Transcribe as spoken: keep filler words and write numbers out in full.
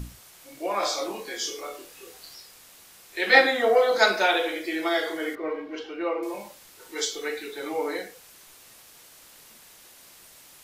in buona salute soprattutto. Ebbene, io voglio cantare perché ti rimanga come ricordo in questo giorno, questo vecchio tenore,